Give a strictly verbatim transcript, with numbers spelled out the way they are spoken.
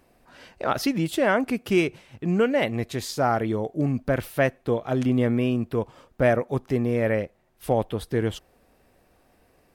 Ma si dice anche che non è necessario un perfetto allineamento per ottenere foto stereoscopiche.